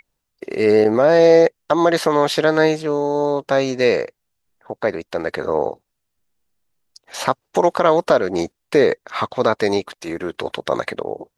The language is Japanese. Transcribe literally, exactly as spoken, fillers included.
えー前、あんまりその知らない状態で北海道行ったんだけど、札幌から小樽に行って函館に行くっていうルートを取ったんだけど、